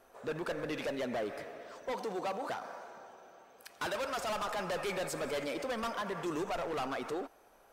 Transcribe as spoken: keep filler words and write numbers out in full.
dan bukan pendidikan yang baik. Waktu buka-buka, adapun masalah makan daging dan sebagainya, itu memang ada dulu para ulama itu